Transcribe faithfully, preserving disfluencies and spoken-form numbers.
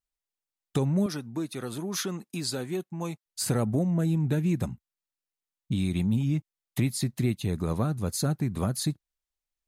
то может быть разрушен и завет мой с рабом моим Давидом». Иеремии, тридцать третья глава, двадцатый, двадцать